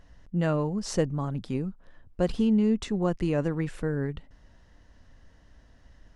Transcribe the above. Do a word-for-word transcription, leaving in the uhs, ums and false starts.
"No," said Montague, but he knew to what the other referred.